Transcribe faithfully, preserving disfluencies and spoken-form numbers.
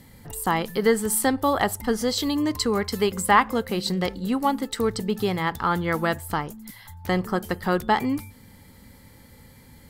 Site, it is as simple as positioning the tour to the exact location that you want the tour to begin at on your website. Then click the Code button